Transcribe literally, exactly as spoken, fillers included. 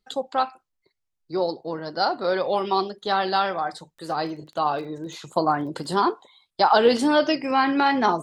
toprak yol orada. Böyle ormanlık yerler var. Çok güzel, gidip dağ yürüyüşü falan yapacaksın. Ya aracına da güvenmen lazım.